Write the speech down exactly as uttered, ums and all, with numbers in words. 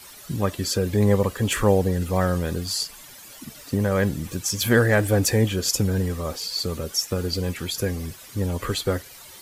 like you said, being able to control the environment is, you know, and it's it's very advantageous to many of us. So that's that is an interesting, you know, perspective.